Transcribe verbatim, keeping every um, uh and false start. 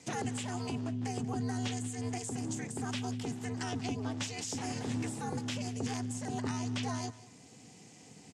Trying to tell me, but they will not listen. They say tricks are for kids and I'm a magician. Cause I'm a kid, yeah, till I die.